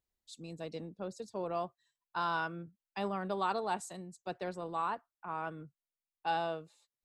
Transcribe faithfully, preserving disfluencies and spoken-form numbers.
which means I didn't post a total. Um, I learned a lot of lessons, but there's a lot um, of